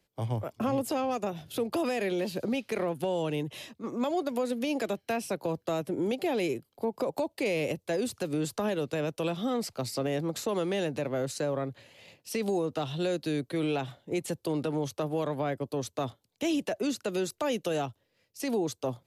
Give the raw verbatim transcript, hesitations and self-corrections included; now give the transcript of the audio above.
Oho. Haluatko avata sun kaverille mikrofonin? Mä muuten voisin vinkata tässä kohtaa, että mikäli ko- kokee, että ystävyystaidot eivät ole hanskassa, niin esimerkiksi Suomen mielenterveysseuran sivuilta löytyy kyllä itsetuntemusta, vuorovaikutusta, kehitä ystävyystaitoja sivusto.